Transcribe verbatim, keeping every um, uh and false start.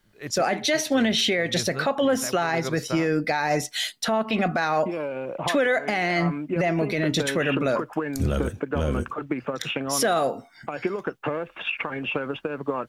It's, so I just want to share just a couple of slides with you guys talking about yeah, Twitter, and um, yeah, then we'll get into Twitter Blue. Quick wins that the government could be focusing on. So uh, if you look at Perth's train service, they've got